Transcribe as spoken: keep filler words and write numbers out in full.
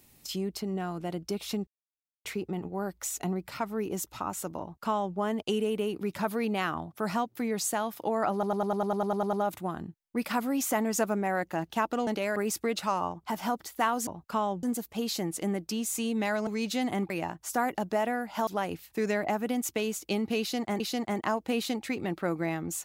It's you to know that addiction treatment works and recovery is possible. Call one eight eight eight recovery now for help for yourself or a loved one. Recovery Centers of America, Capital and Air Bracebridge Hall have helped thousands call thousands of patients in the D C, Maryland region and area start a better health life through their evidence-based inpatient and and outpatient treatment programs.